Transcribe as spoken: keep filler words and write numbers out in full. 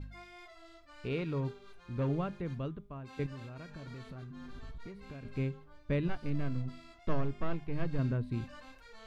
ਇਹ ਲੋਕ ਗਊਆਂ ਤੇ ਬਲਦ ਪਾਲ ਕੇ ਗੁਜ਼ਾਰਾ ਕਰਦੇ ਸਨ, ਇਸ ਕਰਕੇ ਪਹਿਲਾਂ ਇਹਨਾਂ ਨੂੰ ਧੌਲਪਾਲ ਕਿਹਾ ਜਾਂਦਾ ਸੀ।